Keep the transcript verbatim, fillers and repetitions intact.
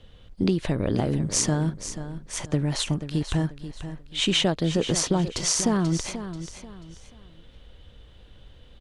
"Leave her alone, sir," said the restaurant keeper. "She shudders at the slightest sound."